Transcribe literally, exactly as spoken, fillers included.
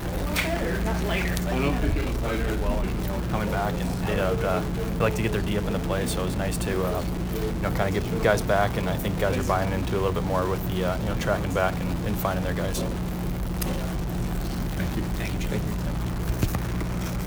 Not lighter, but I don't think it was lighter as well. And, you know, coming back and they, uh, uh, they like to get their D up in the play, so it was nice to uh, you know, kind of get guys back, and I think guys are buying into a little bit more with the uh, you know, tracking back and, and finding their guys. Thank you. Thank you. Thank you.